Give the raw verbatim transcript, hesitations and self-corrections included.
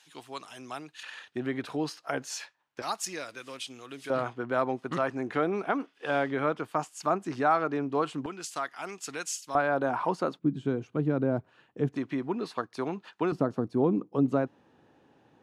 Mikrofon einen Mann, den wir getrost als Drahtzieher der deutschen Olympia-Bewerbung bezeichnen können. Er gehörte fast zwanzig Jahre dem Deutschen Bundestag an. Zuletzt war er der haushaltspolitische Sprecher der F D P-Bundestagsfraktion Bundestagsfraktion und seit